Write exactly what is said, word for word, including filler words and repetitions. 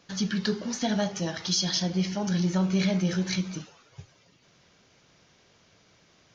parti plutôt conservateur qui cherche à défendre les intérêts des retraités.